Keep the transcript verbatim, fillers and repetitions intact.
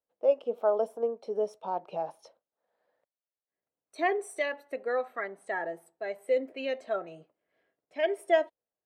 Thank you for listening to this podcast. ten Steps to Girlfriend Status by Cynthia Toney. ten Steps